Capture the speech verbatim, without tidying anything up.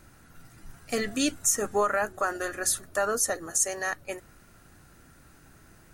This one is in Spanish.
El bit se borra cuando el resultado se almacena en el